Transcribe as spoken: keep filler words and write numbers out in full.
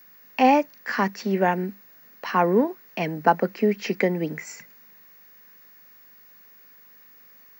Air Karthira Paru and Barbecue Chicken Wings